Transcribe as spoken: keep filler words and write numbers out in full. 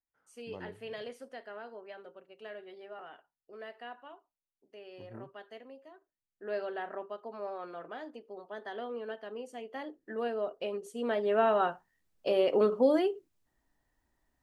Sí, al Vale. final eso te acaba agobiando, porque claro, yo llevaba una capa de Ujú. ropa térmica, luego la ropa como normal, tipo un pantalón y una camisa y tal, luego encima llevaba eh, un hoodie